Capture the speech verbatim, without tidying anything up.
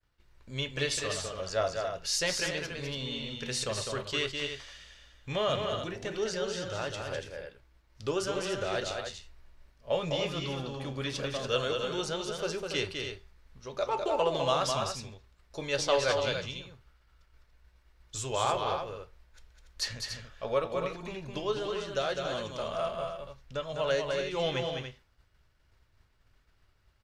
me impressiona, rapaziada. Sempre me, me impressiona, porque, mano, o guri tem doze anos de idade, velho. doze anos de idade. Olha o nível do, do que o guri tinha estudando. Eu com doze anos eu fazia o quê? Jogava bola no máximo, comia salgadinho, zoava. Agora o guri com doze anos de idade, mano, tá dando um rolê de homem.